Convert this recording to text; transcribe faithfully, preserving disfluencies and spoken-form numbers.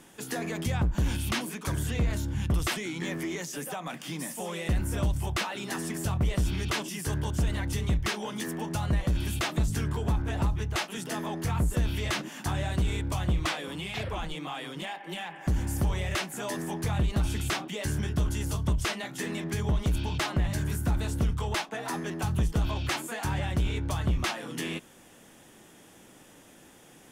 Tak jak ja, z muzyką żyjesz, to żyj i nie wyjeżdżaj za margines. Swoje ręce od wokali naszych zabierzmy do ci z otoczenia, gdzie nie było nic podane. Wystawiasz tylko łapę, aby tatuś dawał kasę, wiem. A ja nie, pani mają, nie, pani mają, nie, nie. Swoje ręce od wokali naszych zabierzmy do ci z otoczenia, gdzie nie było nic podane. Wystawiasz tylko łapę, aby tatuś dawał kasę, a ja nie, pani mają, nie.